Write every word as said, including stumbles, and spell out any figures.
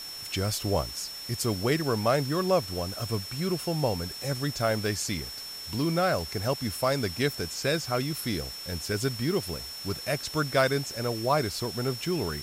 just once. It's a way to remind your loved one of a beautiful moment every time they see it. Blue Nile can help you find the gift that says how you feel and says it beautifully. With expert guidance and a wide assortment of jewelry,